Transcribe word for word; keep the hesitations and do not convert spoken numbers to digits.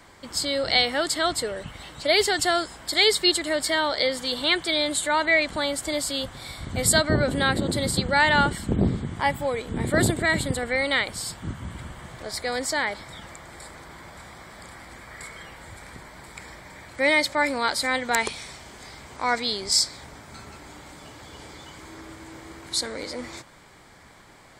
To a hotel tour. Today's hotel, today's featured hotel is the Hampton Inn, Strawberry Plains, Tennessee, a suburb of Knoxville, Tennessee, right off I forty. My first impressions are very nice. Let's go inside. Very nice parking lot surrounded by R Vs for some reason.